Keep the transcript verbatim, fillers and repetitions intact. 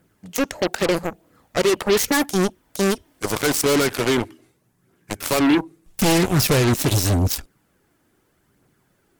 जुट हो खड़े हो और ये घोषणा की कि אזרחי ישראל היקרים, התחלנו Dear Israeli citizens,